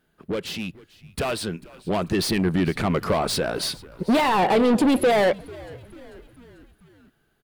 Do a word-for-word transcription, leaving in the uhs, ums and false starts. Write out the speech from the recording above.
what she doesn't want this interview to come across as. Yeah, I mean, to be fair,